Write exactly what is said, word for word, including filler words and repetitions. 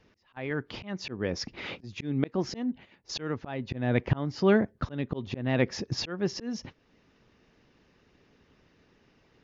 higher cancer risk. June Mickelson, certified genetic counselor, clinical genetics services.